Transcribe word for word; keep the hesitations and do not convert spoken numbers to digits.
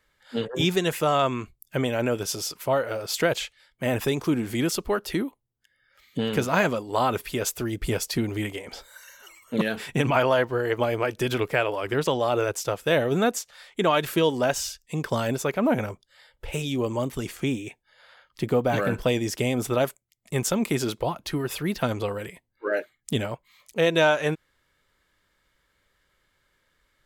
Mm-hmm. Even if, um, I mean, I know this is far a uh, stretch, man, if they included Vita support too, because mm. I have a lot of P S three, P S two, and Vita games. Yeah, in my library, my my digital catalog, there's a lot of that stuff there, and that's, you know, I'd feel less inclined. It's like, I'm not going to pay you a monthly fee to go back right. and play these games that I've, in some cases, bought two or three times already. Right. You know, and uh, and